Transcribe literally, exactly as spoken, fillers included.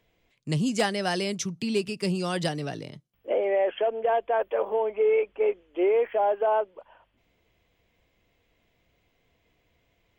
नहीं जाने वाले हैं, छुट्टी लेके कहीं और जाने वाले हैं? नहीं, मैं समझाता तो हूँ ये कि देश आजाद